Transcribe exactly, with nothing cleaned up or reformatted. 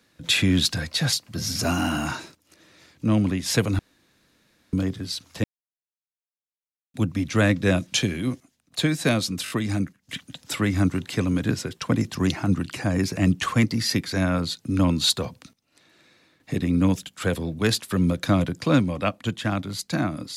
Tuesday, just bizarre. Normally seven hundred metres would be dragged out to two thousand three hundred kilometres, that's twenty-three hundred kays, and twenty-six hours non-stop, heading north to travel west from Mackay to Clermont up to Charters Towers.